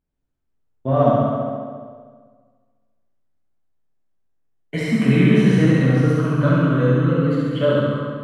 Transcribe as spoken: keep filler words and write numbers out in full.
Wow. Es increíble esa serie que me estás contando, de verdad no la había escuchado.